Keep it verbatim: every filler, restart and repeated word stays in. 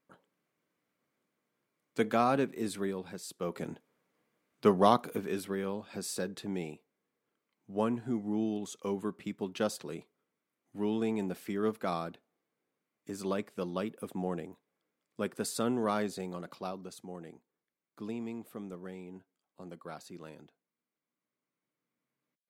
The God of Israel has spoken. The Rock of Israel has said to me, one who rules over people justly, ruling in the fear of God, is like the light of morning, like the sun rising on a cloudless morning, gleaming from the rain on the grassy land.